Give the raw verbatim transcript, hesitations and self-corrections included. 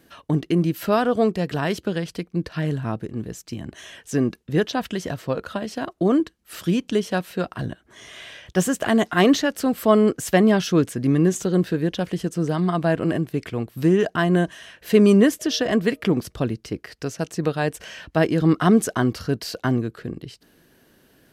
und in die Förderung der gleichberechtigten Teilhabe investieren, sind wirtschaftlich erfolgreicher und friedlicher für alle. Das ist eine Einschätzung von Svenja Schulze, die Ministerin für wirtschaftliche Zusammenarbeit und Entwicklung, will eine feministische Entwicklungspolitik. Das hat sie bereits bei ihrem Amtsantritt angekündigt.